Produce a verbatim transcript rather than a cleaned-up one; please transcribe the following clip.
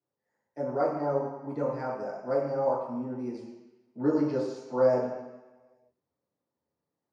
And right now, we don't have that. Right now, our community is really just spread